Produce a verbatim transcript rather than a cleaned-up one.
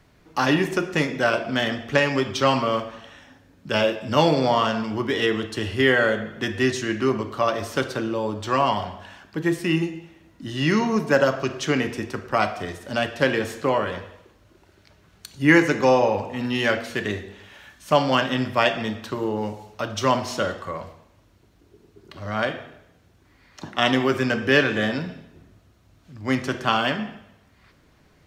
I used to think that, man, playing with drummer, that no one would be able to hear the didgeridoo because it's such a low drum. But you see, use that opportunity to practice. And I tell you a story. Years ago in New York City, someone invited me to a drum circle, all right? And it was in a building, winter time,